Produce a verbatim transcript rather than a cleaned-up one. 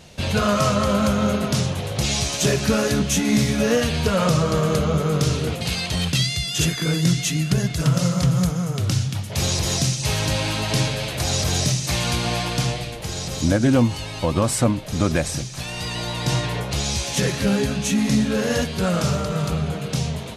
Dan, čekajući vetar, čekajući vetar. Nedeljom od osam do deset. Čekajući vetar.